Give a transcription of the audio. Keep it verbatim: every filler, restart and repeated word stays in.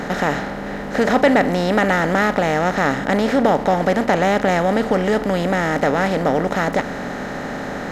นะคะคือเขาเป็นแบบนี้มานานมากแล้วอะค่ะอันนี้คือบอกกองไปตั้งแต่แรกแล้วว่าไม่ควรเลือกนุ้ยมาแต่ว่าเห็นบอกว่าลูกค้าจะ